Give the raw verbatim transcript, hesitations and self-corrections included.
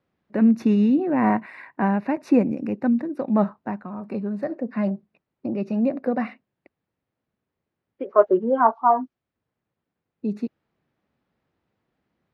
tâm trí và, à, phát triển những cái tâm thức rộng mở và có cái hướng dẫn thực hành những cái chánh niệm cơ bản. Chị có tính đi học không? Thì chị